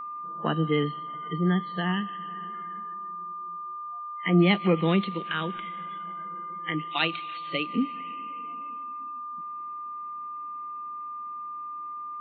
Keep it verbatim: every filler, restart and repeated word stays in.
what it is. Isn't that sad? And yet we're going to go out and fight Satan?